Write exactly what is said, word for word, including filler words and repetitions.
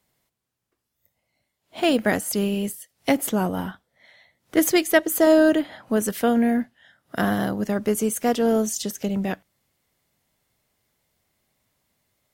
Hey Breasties, it's Lala. This week's episode was a phoner. Uh, with our busy schedules, just getting back